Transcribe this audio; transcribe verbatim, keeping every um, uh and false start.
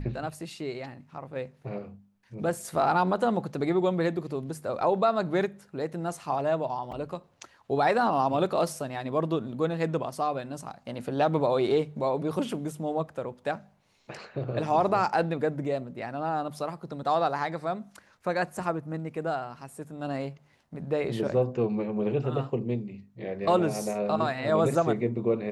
ده نفس الشيء يعني حرفيا. اه بس فانا عامه لما كنت بجيب جوان بالهيد كنت بتبسط قوي. اول بقى ما كبرت لقيت الناس حواليا بقوا عمالقه، وبعيدا عن العمالقه اصلا يعني برضو الجون الهيد بقى صعب. الناس ع- يعني في اللعبه بقوا ايه بقوا بيخشوا بجسمهم اكتر وبتاع. الحوار ده بالظبط. عقدني بجد جامد يعني. انا انا بصراحه كنت متعود على حاجه فاهم، فجاه اتسحبت مني كده، حسيت ان انا ايه متضايق شويه. بالظبط، وم- ومن غير اه تدخل مني يعني. انا خالص، انا اه يعني هو انا نفسي الزمن. اجيب جوان